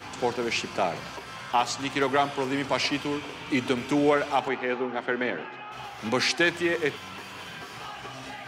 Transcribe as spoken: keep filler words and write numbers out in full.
sporteve shqiptare. As një kilogram prodhimi pashitur i dëmtuar apo i hedhur nga fermerët. Mbështetje e